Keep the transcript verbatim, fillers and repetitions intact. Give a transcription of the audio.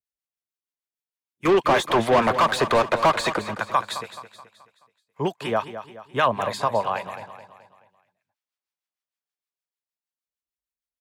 Julkaistu vuonna kaksituhattakaksikymmentäkaksi. Lukija Jalmari Savolainen.